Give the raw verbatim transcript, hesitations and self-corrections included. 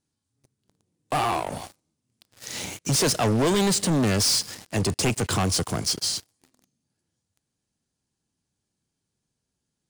Wow. He says a willingness to miss and to take the consequences.